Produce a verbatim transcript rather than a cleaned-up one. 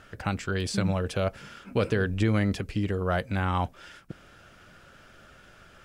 the country, similar to what they're doing to Peter right now.